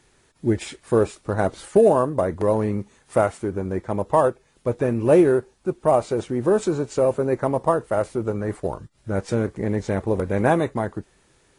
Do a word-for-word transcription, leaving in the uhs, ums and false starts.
which first perhaps form by growing faster than they come apart, but then later the process reverses itself and they come apart faster than they form. That's a, an example of a dynamic microtubule.